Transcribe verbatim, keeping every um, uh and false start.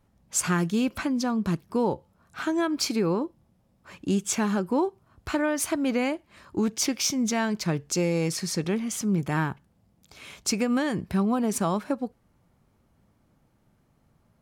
사기 판정받고 항암치료 이 차 하고 팔월 삼일에 우측 신장 절제 수술을 했습니다. 지금은 병원에서 회복